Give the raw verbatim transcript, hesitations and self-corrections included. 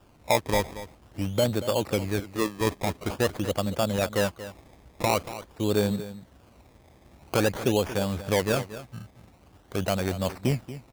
okres i będzie to okres, gdzie został w przyszłości zapamiętany jako czas, w którym polepszyło się zdrowie tej danej jednostki.